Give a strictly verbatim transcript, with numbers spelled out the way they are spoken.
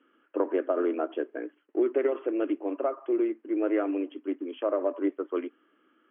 proprietarului în acest sens. Ulterior semnării contractului, Primăria Municipiului Timișoara va trebui să solicite